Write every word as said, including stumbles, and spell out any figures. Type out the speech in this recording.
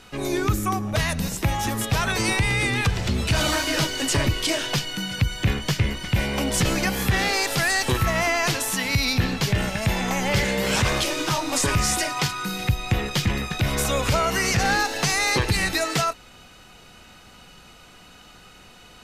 You so bad, this friendship's gotta end. Gotta wrap you up and take you into your favorite fantasy, yeah. I can almost taste it, so hurry up and give your love.